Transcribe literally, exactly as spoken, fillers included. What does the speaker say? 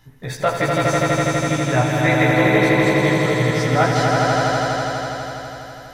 Está feliz y la fe de todos los miembros de Slash